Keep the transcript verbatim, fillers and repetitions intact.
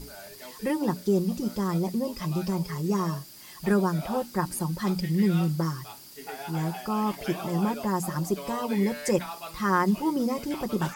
เรื่องหลักเกณฑ์วิธีการและเงื่อนไขในการขายยาระวังโทษปรับ สองพัน ถึง หนึ่งหมื่น บาทแล้วก็ผิดในมาตราสามสิบเก้าวงเล็บเจ็ดฐานผู้มีหน้าที่ปฏิบัติ